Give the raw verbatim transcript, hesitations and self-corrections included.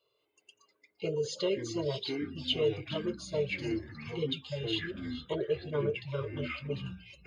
In the State Senate, he chaired the Public Safety, Education and Economic Development Committee.